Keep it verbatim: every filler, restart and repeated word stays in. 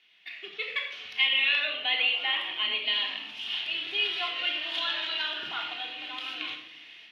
Ano, balita sa kanila. Hindi, yung pwede gumawa naman ako, papagaling ako na.